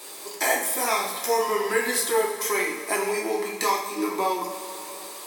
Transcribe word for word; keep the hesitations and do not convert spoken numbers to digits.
and found former Minister of Trade, and we will be talking about